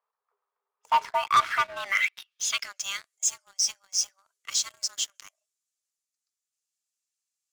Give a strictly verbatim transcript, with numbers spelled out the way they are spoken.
Cette rue Alfred Neymarck, cinquante et un, zéro zéro zéro à Châlons-en-Champagne.